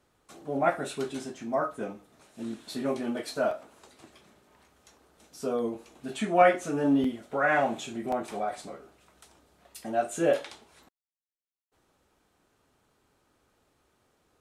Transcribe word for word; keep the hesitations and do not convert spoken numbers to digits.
little micro switches that you mark them, and you, so you don't get them mixed up. So the two whites and then the brown should be going to the wax motor. And that's it.